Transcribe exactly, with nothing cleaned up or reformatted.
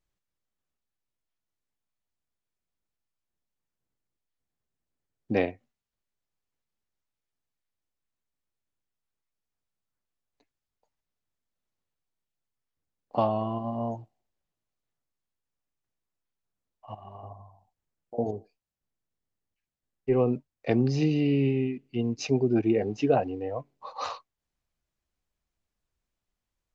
네. 아, 아, 오, 이런 엠지인 친구들이 엠지가 아니네요.